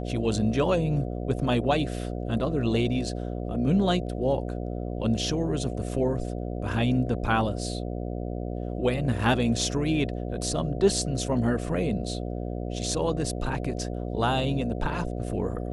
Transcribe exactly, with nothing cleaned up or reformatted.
She was enjoying, with my wife and other ladies, a moonlight walk on the shores of the Forth behind the palace, when, having strayed at some distance from her friends, she saw this packet lying in the path before her.